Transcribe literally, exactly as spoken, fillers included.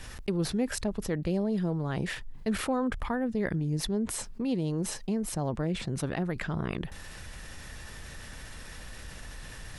It was mixed up with their daily home life and formed part of their amusements, meetings, and celebrations of every kind.